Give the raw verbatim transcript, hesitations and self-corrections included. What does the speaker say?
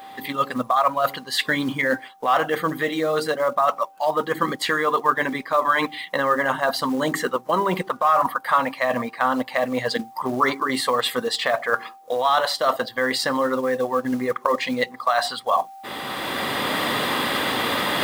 If you look in the bottom left of the screen here, a lot of different videos that are about all the different material that we're going to be covering, and then we're going to have some links at the one link at the bottom for Khan Academy. Khan Academy has a great resource for this chapter. A lot of stuff that's very similar to the way that we're going to be approaching it in class as well.